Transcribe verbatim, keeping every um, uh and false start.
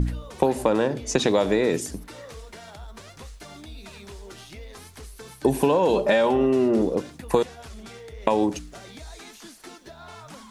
Fofa, né? Você chegou a ver esse? O Flow é um... Foi o último.